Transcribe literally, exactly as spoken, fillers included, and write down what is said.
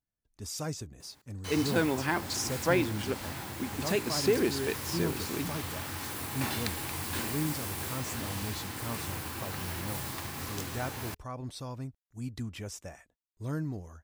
decisiveness, and in terms of how to phrase it, we can take the serious bit seriously. Marines are the constant our nation counts on to fight the unknown. Through adaptable problem solving, we do just that. Learn more